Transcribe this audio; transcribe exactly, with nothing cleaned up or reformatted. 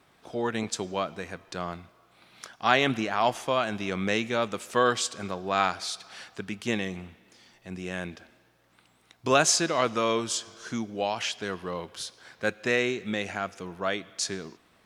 according to what they have done. I am the Alpha and the Omega, the first and the last, the beginning and the end. Blessed are those who wash their robes, that they may have the right to